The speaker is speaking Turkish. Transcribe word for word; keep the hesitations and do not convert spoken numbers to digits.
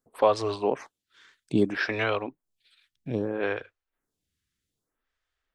fazla zor diye düşünüyorum. Ee,